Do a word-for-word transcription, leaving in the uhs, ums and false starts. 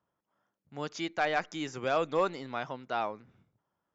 Mochi Taiyaki is well known in my hometown